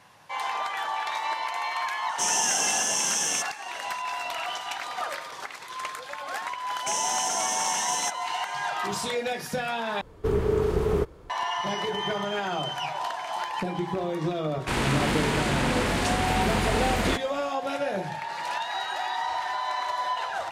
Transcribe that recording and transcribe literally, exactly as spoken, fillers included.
We'll see you next time. Thank you for coming out. Thank you, Chloe Glover. Love to you all, baby.